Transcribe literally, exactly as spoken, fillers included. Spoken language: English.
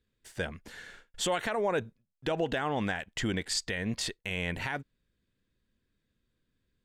them. So I kind of want to double down on that to an extent and have